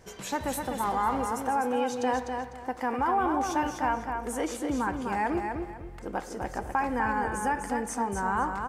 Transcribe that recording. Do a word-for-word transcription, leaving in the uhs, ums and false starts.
Przetestowałam, została mi jeszcze taka mała muszelka ze ślimakiem. Zobaczcie, taka fajna, zakręcona.